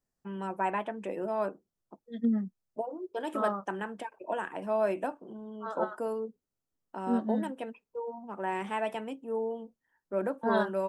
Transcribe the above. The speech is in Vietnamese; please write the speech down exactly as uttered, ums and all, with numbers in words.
mà vài ba trăm triệu thôi. Ừ, ừ. bốn tôi nói chung là Ờ, tầm năm trăm đổ lại thôi, đất ừ, ờ, thổ ờ. cư Ừ, bốn ừ. năm trăm mét vuông hoặc là hai ba trăm mét vuông, rồi đất À. vườn đồ